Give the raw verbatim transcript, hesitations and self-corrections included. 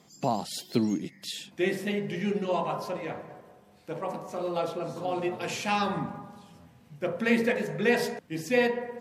pass through it. They say, do you know about Syria? The Prophet ﷺ called it Asham, the place that is blessed. He said,